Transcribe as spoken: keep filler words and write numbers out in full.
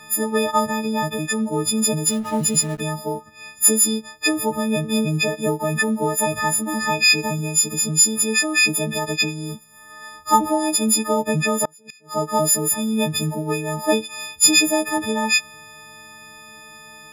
此为澳大利亚对中国新建的第三次核辩护。此际，政府官员面临着有关中国在塔斯曼海实弹演习的信息接受时间表的质疑。航空安全机构本周早些时候告诉参议院评估委员会，其实在坎培拉时